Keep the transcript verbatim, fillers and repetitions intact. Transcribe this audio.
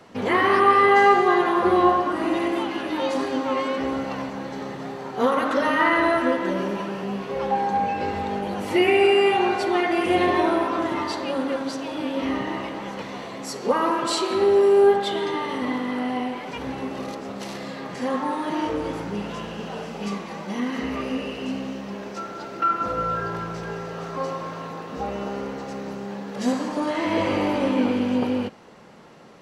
And I wanna walk with you on a cloudy day in fields where the yellow grass grows knee high. So won't you try to come away with me in the night? Come away.